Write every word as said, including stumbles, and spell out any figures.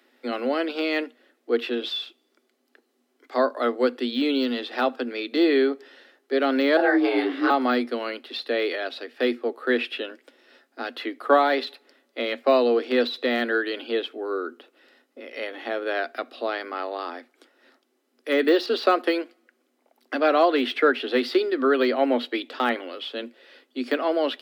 on one hand, which is part of what the union is helping me do, but on the other hand, how am I going to stay as a faithful Christian uh, to Christ and follow His standard and His word and have that apply in my life? And this is something about all these churches. They seem to really almost be timeless, and you can almost